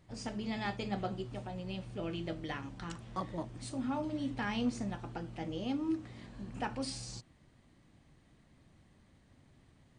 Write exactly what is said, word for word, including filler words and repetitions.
Sabihin na natin, nabanggit nyo kanina yung Florida Blanca. Opo. So, how many times na nakapagtanim? Tapos,